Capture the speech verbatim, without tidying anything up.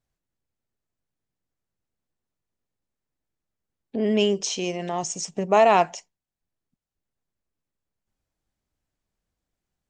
Mentira, nossa, super barato.